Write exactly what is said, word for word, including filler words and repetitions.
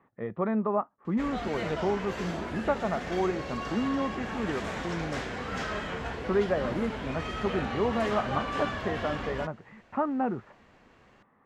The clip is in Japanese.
えー、トレンドは富裕層や相続人、豊かな高齢者の運用手数料が収入の一つ。それ以外は利益がなく、特に両替は全く生産性がなく、単なる